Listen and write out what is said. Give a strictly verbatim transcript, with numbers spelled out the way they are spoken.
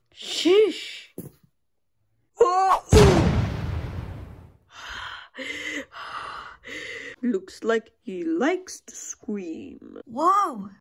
Sheesh. Looks like he likes to scream. Wow.